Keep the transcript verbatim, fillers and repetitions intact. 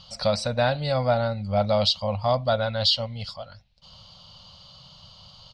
از کاسه در میآورند و لاشخورها بدنش را میخورند.